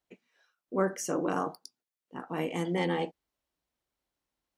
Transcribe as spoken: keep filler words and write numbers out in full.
work so well that way. And then I